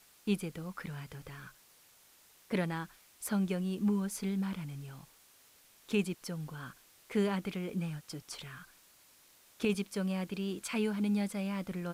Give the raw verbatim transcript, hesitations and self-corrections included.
이제도 그러하도다. 그러나 성경이 무엇을 말하느뇨? 계집종과 그 아들을 내어 쫓으라. 계집종의 아들이 자유하는 여자의 아들로